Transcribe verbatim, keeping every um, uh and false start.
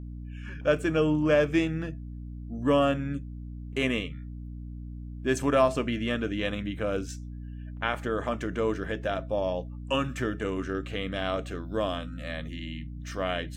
That's an eleven-run inning. This would also be the end of the inning because after Hunter Dozier hit that ball, Hunter Dozier came out to run, and he tried